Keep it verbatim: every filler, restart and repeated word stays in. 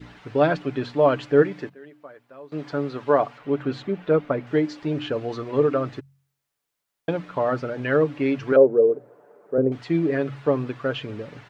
The blast would dislodge thirty to thirty-five thousand tons of rock, which was scooped up by great steam shovels and loaded onto of cars on a narrow gauge railroad running to and from the crushing mill.